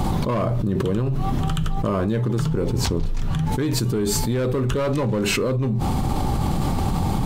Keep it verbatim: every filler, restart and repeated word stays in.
А, не понял. А, некуда спрятаться. Вот. Видите, то есть я только одно большое, одну